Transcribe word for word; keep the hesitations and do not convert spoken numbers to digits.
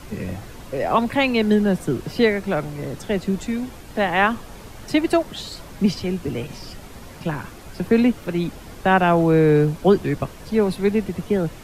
øh, omkring øh, midnatstid, cirka klokken øh, treogtyve tyve, der er T V to's Michelle Bellaiche klar. Selvfølgelig, fordi der er der jo øh, rød løber. De har jo selvfølgelig dedikeret